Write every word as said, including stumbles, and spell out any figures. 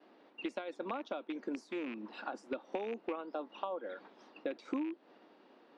Besides the matcha being consumed as the whole ground-up powder, there are two